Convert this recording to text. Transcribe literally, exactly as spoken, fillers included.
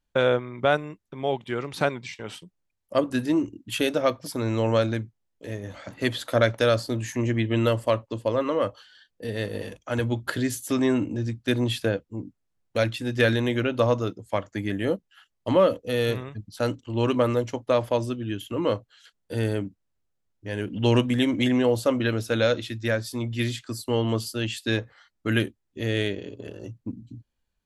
Ee, ben Mog diyorum. Sen ne düşünüyorsun? Abi dediğin şeyde haklısın. Hani normalde e, hepsi karakter aslında düşünce birbirinden farklı falan ama e, hani bu Crystalline dediklerin işte belki de diğerlerine göre daha da farklı geliyor. Ama Hı e, hı. sen lore'u benden çok daha fazla biliyorsun ama e, yani lore'u bilim, bilmiyor olsam bile mesela işte D L C'nin giriş kısmı olması işte böyle e,